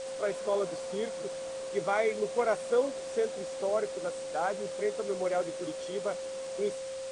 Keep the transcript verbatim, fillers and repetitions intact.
para a Escola do Circo, que vai no coração do centro histórico da cidade, em frente ao Memorial de Curitiba,